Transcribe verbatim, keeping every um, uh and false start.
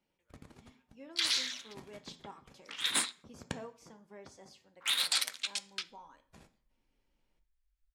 You're looking for a witch doctor. He spoke some verses from the choir. I'll move on.